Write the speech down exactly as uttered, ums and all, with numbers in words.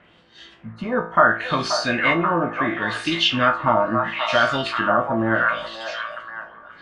Deer Park hosts an annual retreat where Thich Nhat Hanh travels to North America.